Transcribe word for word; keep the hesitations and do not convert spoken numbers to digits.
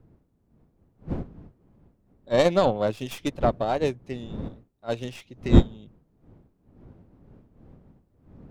É, não, a gente que trabalha tem. A gente que tem